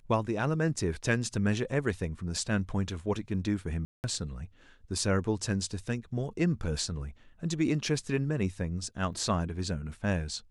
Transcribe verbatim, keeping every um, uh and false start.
While the Alimentive tends to measure everything from the standpoint of what it can do for him personally, the Cerebral tends to think more impersonally and to be interested in many things outside of his own affairs.